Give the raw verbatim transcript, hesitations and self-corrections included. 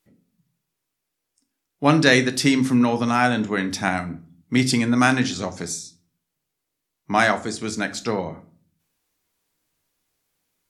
One day the team from Northern Ireland were in town, meeting in the manager's office. My office was next door.